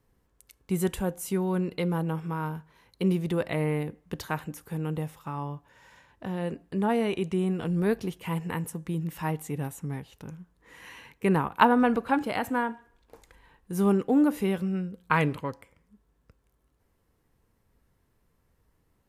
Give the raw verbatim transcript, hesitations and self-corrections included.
die Situation immer nochmal individuell betrachten zu können und der Frau äh, neue Ideen und Möglichkeiten anzubieten, falls sie das möchte. Genau, aber man bekommt ja erstmal so einen ungefähren Eindruck.